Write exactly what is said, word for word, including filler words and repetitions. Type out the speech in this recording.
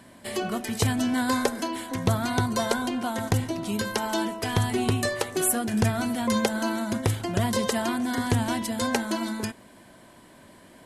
꽃빛잖아 밤밤밤 길 바라다리 있어도 난